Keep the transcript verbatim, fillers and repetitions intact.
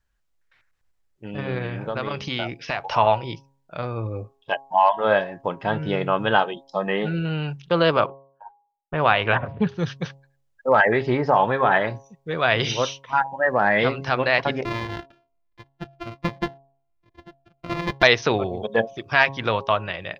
อืเอมอก็มีแล้วบางทีครับแสบท้องอีกเออแสบท้องด้วยผลอืข้างเคียงนอนไม่หมลับอีกตอนนี้อืมก็เลยแบบไม่ไหวอีกแล้ว ไม่ไหววิธีที่สองไม่ไหวไม่ไหวงดข้าวก็ไม่ไหวทำงดทำได้อาทิตย์ข้าวเย็นไปสู่ก็เหมือนเดิมสิบห้ากิโลตอนไหนเนี่ย